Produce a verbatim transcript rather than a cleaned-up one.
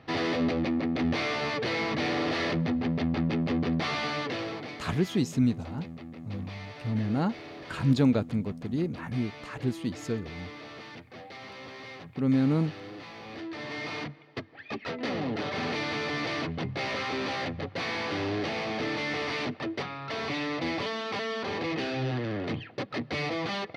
다를 수 있습니다. 어, 견해나 감정 같은 것들이 많이 다를 수 있어요. 그러면은